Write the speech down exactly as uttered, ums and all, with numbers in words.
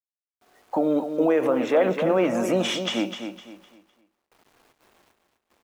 com um evangelho que não existe.